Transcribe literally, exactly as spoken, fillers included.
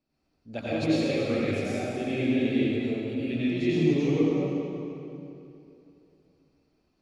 Da questa sequenza deriva l'evento il ventesimo giorno